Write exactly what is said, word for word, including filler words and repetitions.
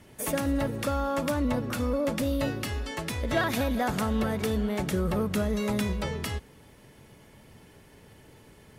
सन कवन खूबी रहेला हमरे में डूबल।